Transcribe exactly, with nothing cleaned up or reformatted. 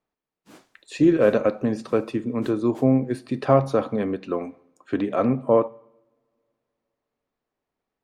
Ziel einer administrativen Untersuchung ist die Tatsachenermittlung für die Anordnung